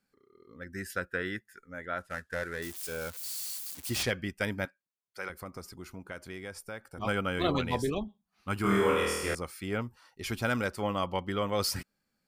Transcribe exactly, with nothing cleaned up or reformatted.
meg díszleteit, meg látványterveit kisebbíteni, mert tényleg fantasztikus munkát végeztek, tehát nagyon-nagyon jól néz. Nagyon jól néz ki ez a film, és hogyha nem lett volna a Babylon, valószínűleg